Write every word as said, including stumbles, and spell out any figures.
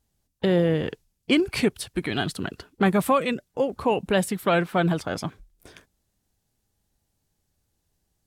øh, indkøbt begynderinstrument. Man kan få en OK plastikfløjte for en halvtredser.